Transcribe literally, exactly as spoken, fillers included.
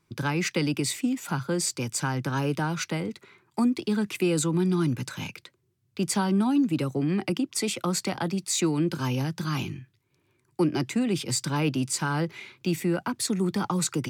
dreistelliges Vielfaches der Zahl drei darstellt und ihre Quersumme neun beträgt. Die Zahl neun wiederum ergibt sich aus der Addition dreier Dreien. Und natürlich ist drei die Zahl, die für absolute Ausgeglichenheit